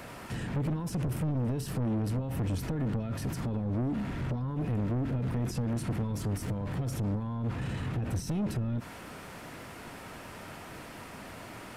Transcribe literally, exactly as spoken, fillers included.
We can also perform this for you as well for just thirty bucks. It's called our root, ROM and root upgrade service. We can also install custom ROM at the same time.